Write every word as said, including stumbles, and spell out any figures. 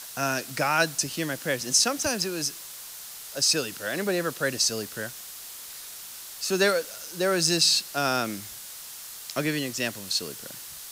uh, God to hear my prayers. And sometimes it was a silly prayer. Anybody ever prayed a silly prayer? So there, there was this, um, I'll give you an example of a silly prayer.